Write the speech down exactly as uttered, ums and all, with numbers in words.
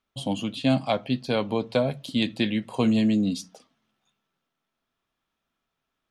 son soutien à Peter Botha qui est élu Premier ministre.